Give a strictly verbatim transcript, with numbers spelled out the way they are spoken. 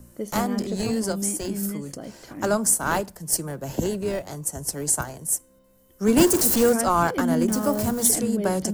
and use of safe food, alongside consumer behavior and sensory science. Related fields are analytical chemistry, biotechnology,